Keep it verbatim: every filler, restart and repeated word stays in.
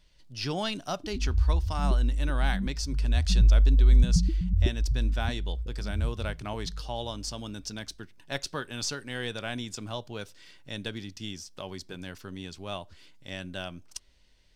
Join, update your profile, and interact. Make some connections. I've been doing this, and it's been valuable because I know that I can always call on someone that's an expert expert in a certain area that I need some help with, and W D T's always been there for me as well. And um,